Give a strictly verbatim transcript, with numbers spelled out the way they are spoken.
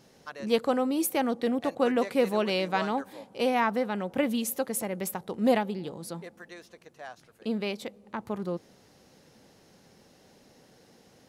Gli economisti hanno ottenuto quello che volevano e avevano previsto che sarebbe stato meraviglioso. Invece ha prodotto